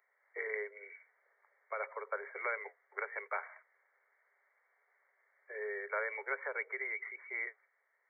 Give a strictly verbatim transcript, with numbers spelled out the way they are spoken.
eh, para fortalecer la democracia en paz. Eh, la democracia requiere y exige